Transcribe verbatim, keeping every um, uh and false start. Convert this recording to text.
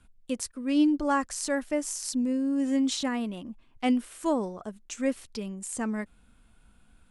its green-black surface smooth and shining, and full of drifting summer